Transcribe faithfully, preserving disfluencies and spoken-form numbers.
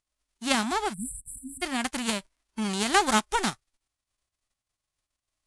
என் அம்மாவை நடத்துறிய நீ எல்லாம் ஒரு அப்பனா?